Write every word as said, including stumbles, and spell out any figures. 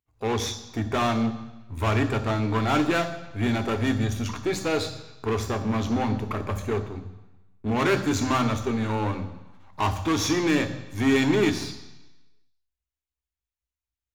Ως τιτάν βαρύτατα αγκονάρια διεναταδίδει στους κτίστας προς θαυμασμόν του Καρπαθιώτου. Μωρέ της μάνας των Ιωών, αυτός είναι διενής.